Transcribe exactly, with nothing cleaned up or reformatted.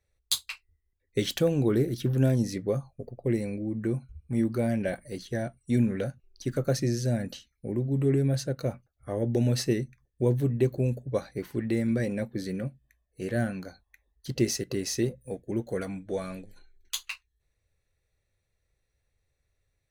Ekitongole ekivunaanyizibwa okukola enguudo mu Uganda ekya UNRA kikakasizza nti oluguudo lw'e Masaka awa Bomose wavudde ku nkuba efudde emba ennaku zino era nga kiteeseteese okulukola mu bwangu.